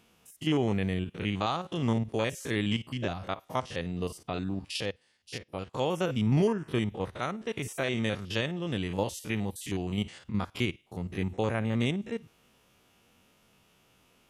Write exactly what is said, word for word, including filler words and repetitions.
L'azione nel privato non può essere liquidata facendo spallucce. C'è qualcosa di molto importante che sta emergendo nelle vostre emozioni, ma che contemporaneamente